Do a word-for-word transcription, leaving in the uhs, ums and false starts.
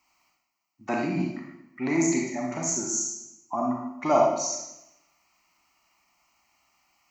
The league placed its emphasis on clubs.